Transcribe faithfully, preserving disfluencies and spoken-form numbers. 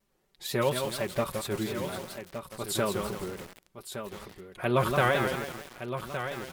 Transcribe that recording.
Zelfs als hij dacht dat ze ruzie maakten, wat zelden gebeurde. Hij lag daarin. Hij lag daarin.